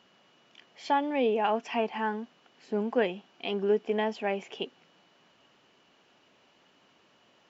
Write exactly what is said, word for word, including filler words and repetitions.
Shan Rui Yao Cai Tang Soon Kuih and Glutinous Rice Cake